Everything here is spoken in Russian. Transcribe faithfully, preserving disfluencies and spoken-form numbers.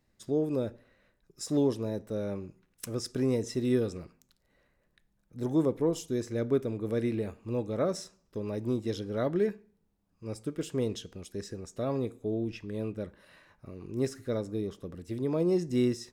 Словно сложно это воспринять серьезно. Другой вопрос, что если об этом говорили много раз, то на одни и те же грабли наступишь меньше, потому что если наставник, коуч, ментор несколько раз говорил, что обрати внимание здесь,